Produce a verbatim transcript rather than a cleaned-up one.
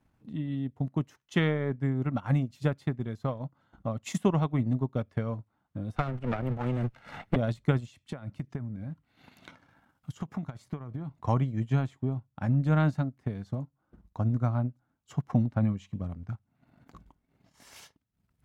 이 봄꽃 축제들을 많이 지자체들에서 어, 취소를 하고 있는 것 같아요. 네, 사람들이 많이 모이는 게 아직까지 쉽지 않기 때문에 소풍 가시더라도요. 거리 유지하시고요. 안전한 상태에서 건강한 소풍 다녀오시기 바랍니다.